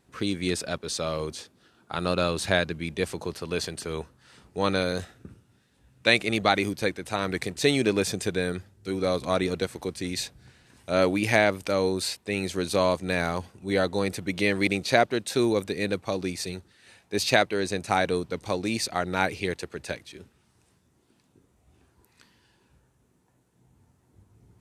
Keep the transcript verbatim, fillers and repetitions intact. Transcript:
previous episodes. I know those had to be difficult to listen to. Want to thank anybody who take the time to continue to listen to them through those audio difficulties. Uh, we have those things resolved now. We are going to begin reading chapter two of The End of Policing. This chapter is entitled, "The Police Are Not Here to Protect You."